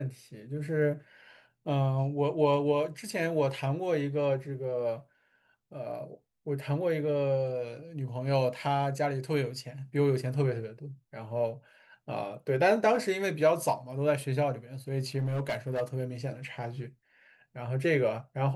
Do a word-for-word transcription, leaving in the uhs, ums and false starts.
问题，就是，嗯、我我我之前我谈过一个这个，呃，我谈过一个女朋友，她家里特别有钱，比我有钱特别特别多。然后，啊、对，但是当时因为比较早嘛，都在学校里面，所以其实没有感受到特别明显的差距。然后这个，然后